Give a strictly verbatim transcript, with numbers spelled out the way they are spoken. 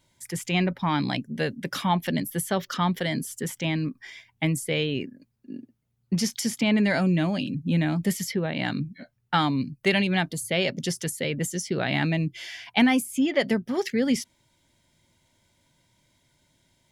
to stand upon, like the the confidence, the self-confidence to stand and say, just to stand in their own knowing, you know, this is who I am. Yeah. Um, they don't even have to say it, but just to say, this is who I am. And, and I see that they're both really